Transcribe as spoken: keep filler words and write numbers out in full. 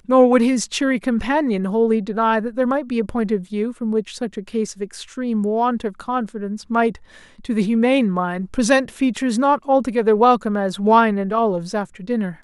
Nor would his cheery companion wholly deny that there might be a point of view from which such a case of extreme want of confidence might, to the humane mind, present features not altogether welcome as wine and olives after dinner.